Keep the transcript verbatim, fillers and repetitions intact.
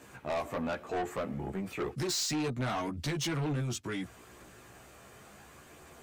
uh, from that cold front moving through. This See It Now digital news brief.